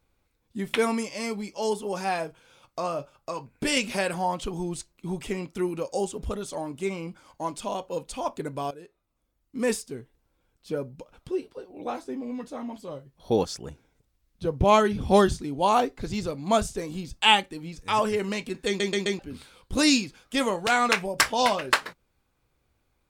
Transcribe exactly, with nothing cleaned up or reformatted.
You feel me? And we also have a a big head honcho who's who came through to also put us on game on top of talking about it, Mister Jab- please, please, last name one more time. I'm sorry. Horsley. Jabari Horsley. Why? Because he's a Mustang. He's active. He's out here making things happen. Please give a round of applause.